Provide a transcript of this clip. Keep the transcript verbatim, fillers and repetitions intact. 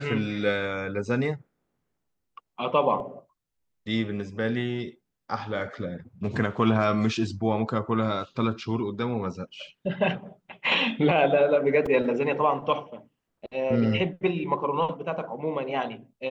في امم اللازانيا. اه طبعا. دي بالنسبة لي أحلى أكلة، يعني ممكن أكلها مش أسبوع، ممكن أكلها ثلاث شهور قدام وما أزهقش. لا لا لا بجد، يا اللازانيا طبعا تحفه. آه، امم بتحب المكرونات بتاعتك عموما يعني؟